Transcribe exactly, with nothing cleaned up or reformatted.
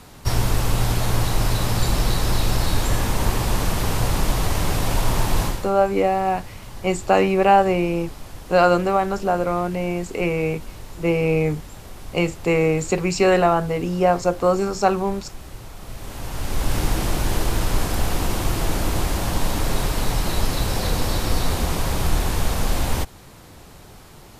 Todavía esta vibra de, de a dónde van los ladrones, eh, de este servicio de lavandería, o sea, todos esos álbums.